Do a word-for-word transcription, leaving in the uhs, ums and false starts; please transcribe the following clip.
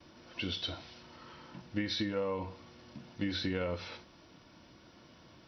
just V C O, V C F,